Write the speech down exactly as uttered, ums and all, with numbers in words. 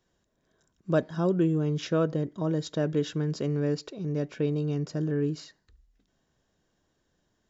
But how do you ensure that all establishments invest in their training and salaries?